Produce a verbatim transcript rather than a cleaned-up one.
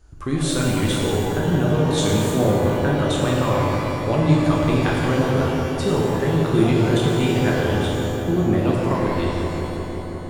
Proves so useful that another will soon form, and thus went on, one new company after another, till they included most of the inhabitants, who were men of property.